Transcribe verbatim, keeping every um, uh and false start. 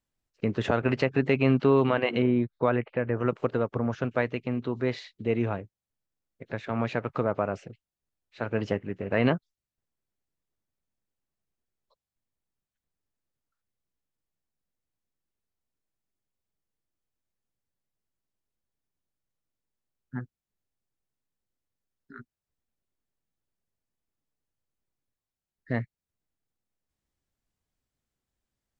কিন্তু সরকারি চাকরিতে কিন্তু মানে এই কোয়ালিটিটা ডেভেলপ করতে বা প্রমোশন পাইতে কিন্তু বেশ দেরি হয়। একটা সময় সাপেক্ষ ব্যাপার আছে সরকারি চাকরিতে, তাই না? হুম, হুম, হ্যাঁ,